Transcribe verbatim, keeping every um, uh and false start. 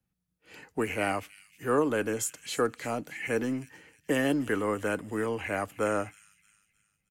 We have your latest shortcut heading, and below that we'll have the